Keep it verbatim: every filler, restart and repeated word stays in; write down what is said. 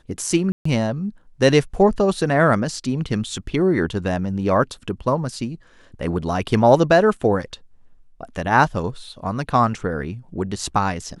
It seemed to him that if Porthos and Aramis deemed him superior to them in the arts of diplomacy, they would like him all the better for it, but that Athos, on the contrary, would despise him.